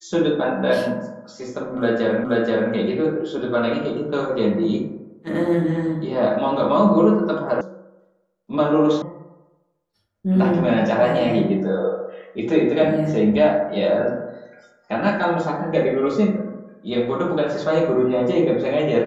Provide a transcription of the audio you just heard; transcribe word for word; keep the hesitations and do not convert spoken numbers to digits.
sudut pandang sistem pembelajaran pembelajaran kayak gitu, sudut pandangnya kayak gitu. Jadi uh. ya mau nggak mau guru tetap harus melulus hmm. entah gimana caranya gitu. Itu itu kan yeah. sehingga ya karena kalau misalkan nggak dilulusin, ya bodoh bukan siswanya, gurunya aja yang nggak bisa ngajar.